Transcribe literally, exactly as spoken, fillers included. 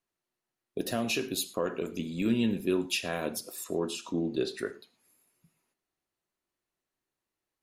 The township is part of the Unionville-Chadds Ford School District.